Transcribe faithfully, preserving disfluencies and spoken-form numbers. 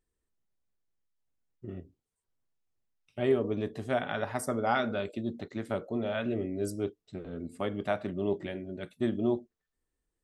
مم. ايوه، بالاتفاق على حسب العقد اكيد التكلفه هتكون اقل من نسبه الفايد بتاعه البنوك، لان ده اكيد البنوك